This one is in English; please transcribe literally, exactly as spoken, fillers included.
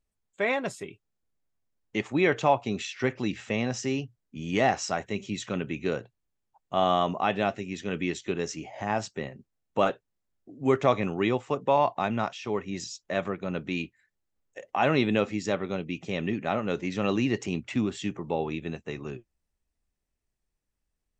fantasy. If we are talking strictly fantasy, yes, I think he's going to be good. Um, I do not think he's going to be as good as he has been, but we're talking real football. I'm not sure he's ever going to be. I don't even know if he's ever going to be Cam Newton. I don't know if he's going to lead a team to a Super Bowl, even if they lose.